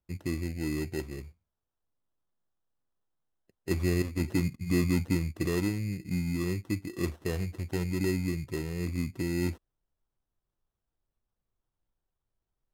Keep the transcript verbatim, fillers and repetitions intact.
Entonces podía pasar. O sea, desde que, desde que entraron y vieron que estaban tocando las ventanas y todo eso.